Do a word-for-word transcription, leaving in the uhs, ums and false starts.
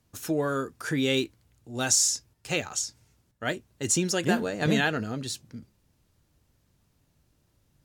for create less chaos, right? It seems like yeah, that way. I yeah. mean, I don't know. I'm just